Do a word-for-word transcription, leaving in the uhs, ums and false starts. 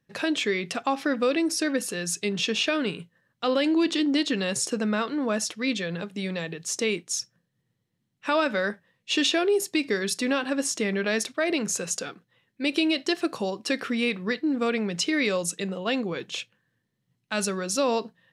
country to offer voting services in Shoshone, a language indigenous to the Mountain West region of the United States. However, Shoshone speakers do not have a standardized writing system, making it difficult to create written voting materials in the language. As a result,